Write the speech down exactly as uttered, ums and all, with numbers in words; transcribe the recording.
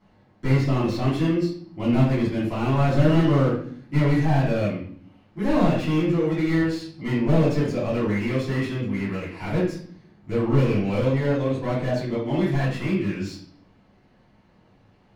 based on assumptions when nothing has been finalized. I remember, you know, we've had um, we've had a lot of change over the years. I mean, relative to other radio stations, we really haven't. They're really loyal here at Lotus Broadcasting, but when we've had changes,